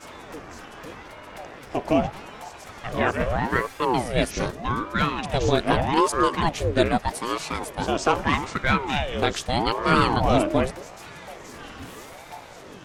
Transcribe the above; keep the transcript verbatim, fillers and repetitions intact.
Oke. Очень далек от совершенства. Так что иногда я могу использовать